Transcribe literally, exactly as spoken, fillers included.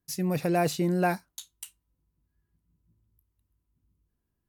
sí mọ́ṣáláṣí ńlá.